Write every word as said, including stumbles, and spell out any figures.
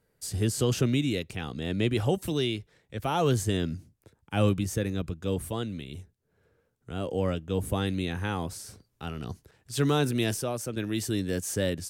his social media account, man. Maybe, hopefully, if I was him, I would be setting up a GoFundMe, right? Or a Go Find Me a House. I don't know. This reminds me, I saw something recently that said